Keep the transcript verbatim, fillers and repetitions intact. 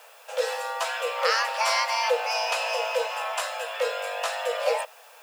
How can it be?